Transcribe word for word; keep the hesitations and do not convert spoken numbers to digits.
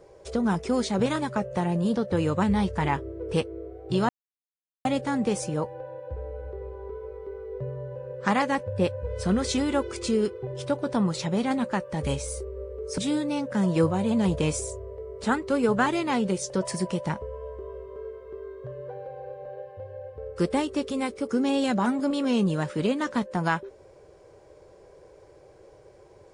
人が今日喋らなかったら二度と呼ばないから、って言われたんですよ。腹立って、その収録中、一言も喋らなかったです。じゅうねんかん呼ばれないです。ちゃんと呼ばれないですと続けた。具体的な曲名や番組名には触れなかったが、